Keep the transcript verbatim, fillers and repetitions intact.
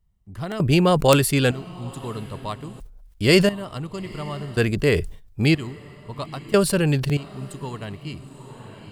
ఘన బీమా పాలసీలను ఉంచుకోవడంతో పాటు, ఏదైనా అనుకోని ప్రమాదం జరిగితే మీరు ఒక అత్యవసర నిధిని ఉంచుకోవడానికి.